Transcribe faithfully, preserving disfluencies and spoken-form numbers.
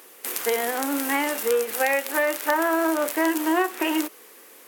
Soon as these words were spoken, the pain